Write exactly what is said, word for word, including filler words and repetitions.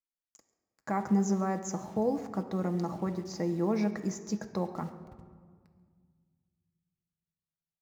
Как называется холл, в котором находится ежик из тик тока?